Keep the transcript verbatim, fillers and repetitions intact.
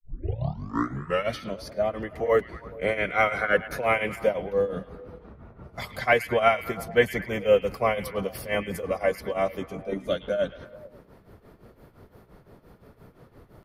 national scouting report, and I had clients that were high school athletes. Basically, the, the clients were the families of the high school athletes and things like that.